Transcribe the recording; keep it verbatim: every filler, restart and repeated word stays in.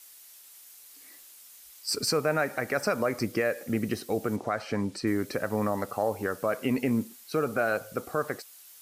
So, so then I, I guess I'd like to get maybe just open question to to everyone on the call here, but in, in sort of the, the perfect